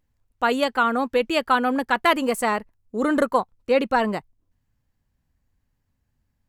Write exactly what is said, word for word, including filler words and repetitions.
பைய காணோம், பெட்டிய காணோம்னு கத்தாதீங்க சார். உருண்டுருக்கும், தேடிப் பாருங்க.